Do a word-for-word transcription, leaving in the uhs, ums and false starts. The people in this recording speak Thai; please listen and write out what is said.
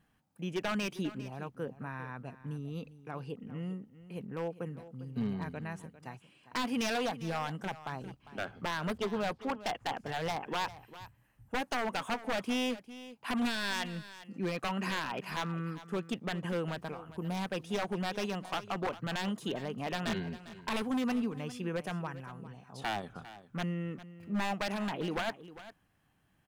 ดิจิตอลเนทีฟแล้วเราเกิดมาแบบนี้เราเห็นเห็นโลกเป็นแบบนี้อ่ะก็น่าสนใจอ่ะทีนี้เราอยากย้อนกลับไปบางเมื่อกี้คุณแมวพูดแตะๆไปแล้วแหละว่าว่าโตกับครอบครัวที่ทำงานอยู่ในกองถ่ายทำธุรกิจบันเทิงมาตลอดคุณแม่ไปเที่ยวคุณแม่ก็ยังควักเอาบทมานั่งเขียนอะไรอย่างเงี้ยดังนั้นอะไรพวกนี้มันอยู่ในชีวิตประจำวันเราอยู่แล้วใช่ครับมันมองไปทางไหนหรือว่า